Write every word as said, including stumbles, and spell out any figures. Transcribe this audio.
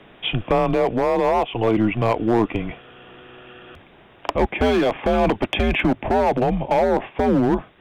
And find out why the oscillator's not working. Okay, I found a potential problem, R four.